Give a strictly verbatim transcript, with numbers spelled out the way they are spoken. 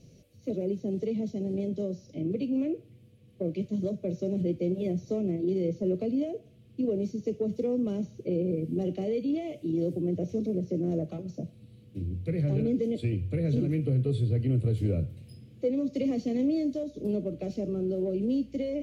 Se realizan tres allanamientos en Brinkman, porque estas dos personas detenidas son ahí de esa localidad, y bueno, y se secuestró más eh, mercadería y documentación relacionada a la causa. Tres, También ten... sí, tres allanamientos sí. entonces aquí en nuestra ciudad. Tenemos tres allanamientos, uno por calle Armando Boy Mitre,